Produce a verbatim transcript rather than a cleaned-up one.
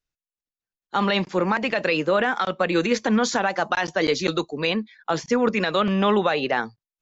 Amb la informàtica traïdora, el periodista no serà capaç de llegir el document, el seu ordinador no l'obeirà.